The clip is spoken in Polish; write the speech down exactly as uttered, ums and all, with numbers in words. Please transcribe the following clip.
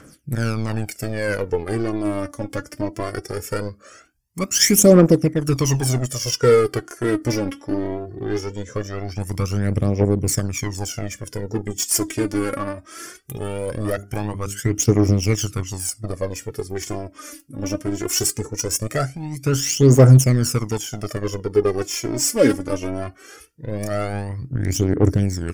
na LinkedInie albo maila na kontakt mapa kropka e t f m. No przyświecało nam tak naprawdę to, żeby zrobić troszeczkę tak porządku, jeżeli chodzi o różne wydarzenia branżowe, bo sami się już zaczęliśmy w tym gubić, co kiedy, a jak planować przeróżne rzeczy, także zbudowaliśmy to z myślą, można powiedzieć, o wszystkich uczestnikach i też zachęcamy serdecznie do tego, żeby dodawać swoje wydarzenia, jeżeli organizujesz